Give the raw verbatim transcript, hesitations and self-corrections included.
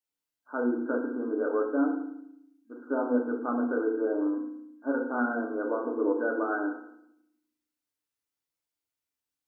how do you start the team to get work done? With Scrum, you have to promise everything ahead of time, you have lots of little deadlines.